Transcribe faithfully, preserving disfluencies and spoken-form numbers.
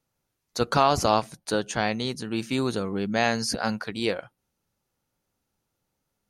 The cause of the Chinese refusal remains unclear.